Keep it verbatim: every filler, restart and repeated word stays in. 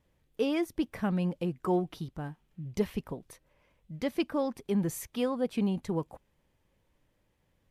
Is becoming a goalkeeper difficult? Difficult in the skill that you need to acquire?